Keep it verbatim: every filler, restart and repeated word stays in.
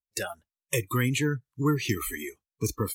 Done. At Grainger, we're here for you with professional